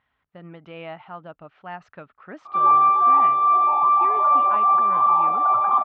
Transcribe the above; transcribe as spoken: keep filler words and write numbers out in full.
Then Medea held up a flask of crystal and said, "Here is the ichor of youth.